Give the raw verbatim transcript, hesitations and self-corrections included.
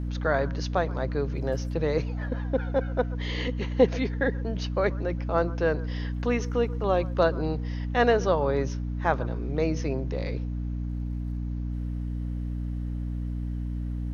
subscribe despite my goofiness today. If you're enjoying the content, please click the like button, and as always, have an amazing day.